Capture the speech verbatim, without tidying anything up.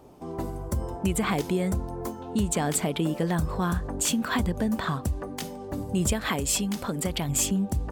你在海边，一脚踩着一个浪花，轻快地奔跑。你将海星捧在掌心，